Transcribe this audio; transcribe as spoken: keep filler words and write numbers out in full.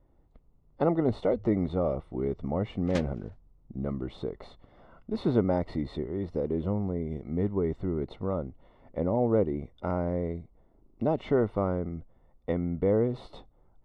And I'm going to start things off with Martian Manhunter, number six. This is a maxi series that is only midway through its run, and already I'm not sure if I'm embarrassed